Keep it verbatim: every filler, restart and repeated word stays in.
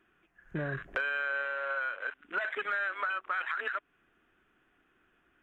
نعم. آه لكن الحقيقة